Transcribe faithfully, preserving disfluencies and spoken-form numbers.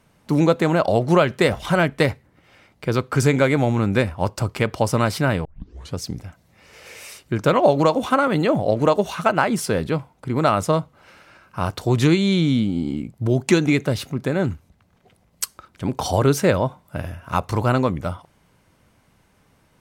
누군가 때문에 억울할 때, 화날 때 계속 그 생각에 머무는데 어떻게 벗어나시나요? 하셨습니다. 일단은 억울하고 화나면요. 억울하고 화가 나 있어야죠. 그리고 나서 아 도저히 못 견디겠다 싶을 때는 좀 걸으세요. 네, 앞으로 가는 겁니다.